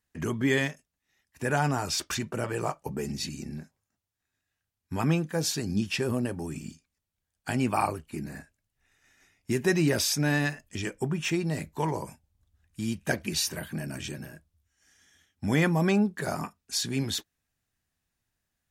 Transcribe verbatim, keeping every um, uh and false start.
době, která nás připravila o benzín. Maminka se ničeho nebojí, ani války ne. Je tedy jasné, že obyčejné kolo jí taky strach nenažene. Moje maminka svým